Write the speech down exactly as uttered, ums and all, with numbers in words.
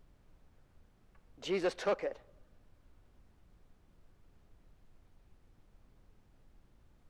Jesus took it.